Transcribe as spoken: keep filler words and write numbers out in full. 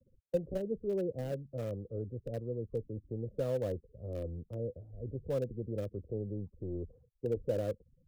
And can I just really add, um, or just add really quickly to Michelle, like, um, I, I just wanted to give you an opportunity to give a shout out